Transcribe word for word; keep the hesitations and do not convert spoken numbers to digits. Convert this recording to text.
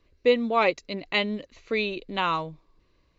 Ben White in En Free Now.